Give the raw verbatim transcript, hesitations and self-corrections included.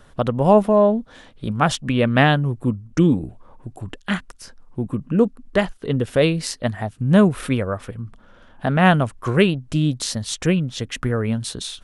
But above all, he must be a man who could do, who could act, who could look death in the face and have no fear of him. A man of great deeds and strange experiences.